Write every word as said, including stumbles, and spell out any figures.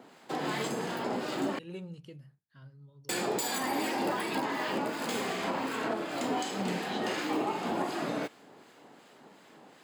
كلمني كده عن الموضوع.